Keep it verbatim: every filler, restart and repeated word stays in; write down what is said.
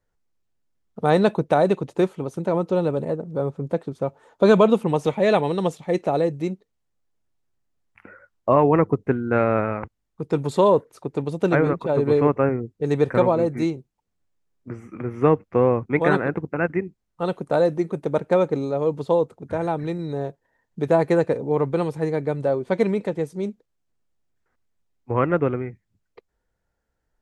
مع انك كنت عادي، كنت طفل، بس انت عمال تقول انا بني ادم، ما فهمتكش بصراحه. فاكر برضو في المسرحيه لما عملنا مسرحيه علاء الدين؟ اه وانا كنت ال كنت البساط كنت البساط اللي ايوه انا بيمشي كنت على، ببساطة، ايوه. اللي كانوا بيركبوا علاء بي... الدين. بز- بالظبط. اه مين وانا كان، كنت انت كنت علاء الدين؟ انا كنت علاء الدين، كنت بركبك اللي هو البساط، كنت احنا عاملين آه، بتاع كده ك... وربنا المسرحيه دي كانت جامده قوي. فاكر مين كانت ياسمين؟ مهند ولا مين؟